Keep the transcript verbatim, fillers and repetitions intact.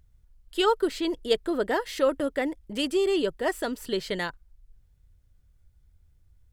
Kyokushin ఎక్కువగా Shotokan, GJ రై యొక్క సంశ్లేషణ.